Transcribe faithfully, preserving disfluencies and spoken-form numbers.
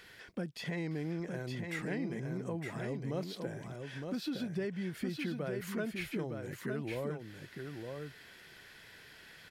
by taming by and taming training and a, wild Mustang. a wild Mustang. This is a debut feature by French filmmaker Lord